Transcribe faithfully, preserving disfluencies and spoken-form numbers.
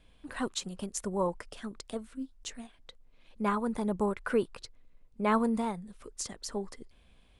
Crouching against the wall could count every tread. Now and then a board creaked. Now and then the footsteps halted.